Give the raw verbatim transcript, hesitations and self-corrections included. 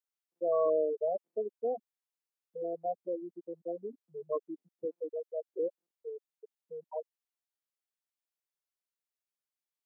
So that's pretty cool. And that's what we've been doing. We hope you can take a look at this.